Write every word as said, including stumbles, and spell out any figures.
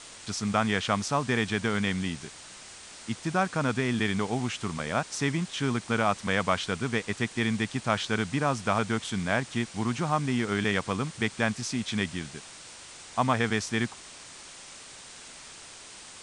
açısından yaşamsal derecede önemliydi. İktidar kanadı ellerini ovuşturmaya, sevinç çığlıkları atmaya başladı ve eteklerindeki taşları biraz daha döksünler ki, vurucu hamleyi öyle yapalım, beklentisi içine girdi. Ama hevesleri